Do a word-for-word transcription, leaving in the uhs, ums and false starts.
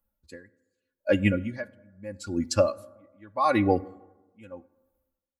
Uh, you know, you have to be mentally tough. Your body will, you know,